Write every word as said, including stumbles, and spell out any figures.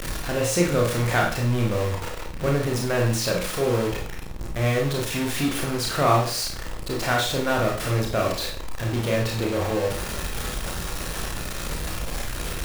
At a signal from Captain Nemo, one of his men stepped forward, and, a few feet from his cross, detached a mattock from his belt, and began to dig a hole.